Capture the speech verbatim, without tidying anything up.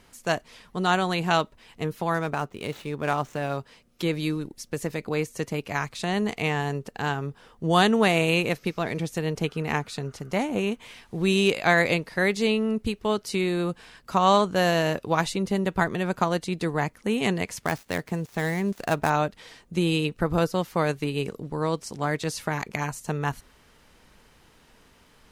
that will not only help inform about the issue, but also give you specific ways to take action. And um, one way, if people are interested in taking action today, we are encouraging people to call the Washington Department of Ecology directly and express their concerns about the proposal for the world's largest frac gas to methane